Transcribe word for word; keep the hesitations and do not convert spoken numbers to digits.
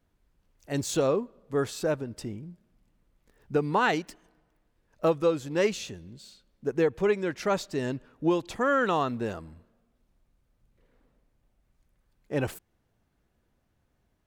And so, verse seventeen, the might of those nations that they're putting their trust in will turn on them. And if